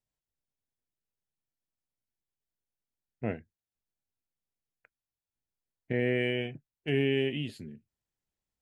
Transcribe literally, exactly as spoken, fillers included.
はい。えー、えー、いいですね。